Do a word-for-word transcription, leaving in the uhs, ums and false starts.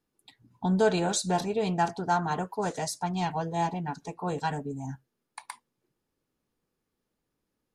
Ondorioz, berriro indartu da Maroko eta Espainia hegoaldearen arteko igarobidea.